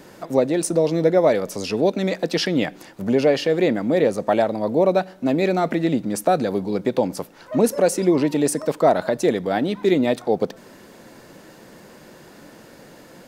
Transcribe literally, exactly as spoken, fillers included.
Владельцы должны договариваться с животными о тишине. В ближайшее время мэрия Заполярного города намерена определить места для выгула питомцев. Мы спросили у жителей Сыктывкара, хотели бы они перенять опыт.